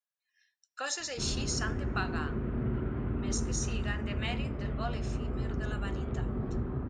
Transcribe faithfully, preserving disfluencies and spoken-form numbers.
Coses així s'han de pagar, més que siguen de mèrit del vol efímer de la vanitat.